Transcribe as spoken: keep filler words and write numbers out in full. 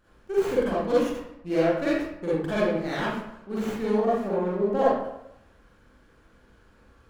This accomplished, the outfit, though cut in half, was still a formidable bulk.